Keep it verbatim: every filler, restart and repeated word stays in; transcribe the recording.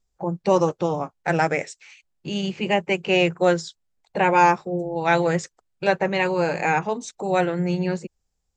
con todo, todo a la vez. Y fíjate que pues trabajo, hago es, la, también hago uh, homeschool a los niños